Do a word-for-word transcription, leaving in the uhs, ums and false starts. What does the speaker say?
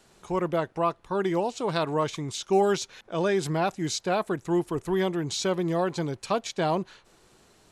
Quarterback Brock Purdy also had rushing scores. L A's Matthew Stafford threw for three hundred seven yards and a touchdown.